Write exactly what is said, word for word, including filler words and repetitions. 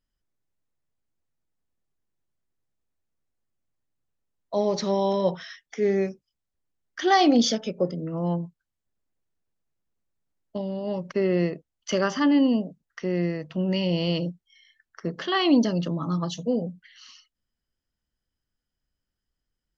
어, 저, 그, 클라이밍 시작했거든요. 어, 그, 제가 사는 그 동네에 그 클라이밍장이 좀 많아가지고,